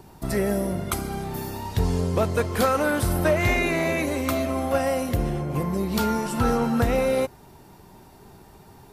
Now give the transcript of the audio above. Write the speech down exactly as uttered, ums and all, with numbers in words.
Still, but the colors fade away in the years we'll make.